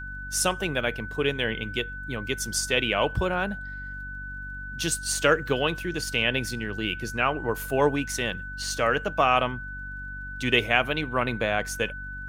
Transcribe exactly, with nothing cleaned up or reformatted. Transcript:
something that I can put in there and get, you know, get some steady output on, just start going through the standings in your league. Because now we're four weeks in. Start at the bottom. Do they have any running backs that